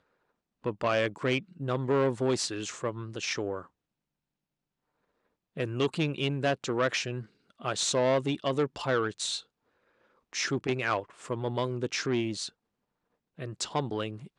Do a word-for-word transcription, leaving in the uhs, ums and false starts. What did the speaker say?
but by a great number of voices from the shore. And looking in that direction, I saw the other pirates trooping out from among the trees and tumbling